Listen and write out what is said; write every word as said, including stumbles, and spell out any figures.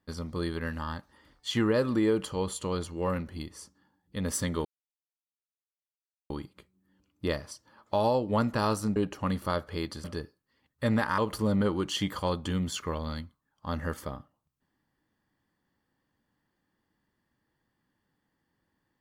doesn't believe it or not. She read Leo Tolstoy's War and Peace in a single week. Yes, all one thousand twenty-five pages of it, and the app to limit what she called doom scrolling on her phone.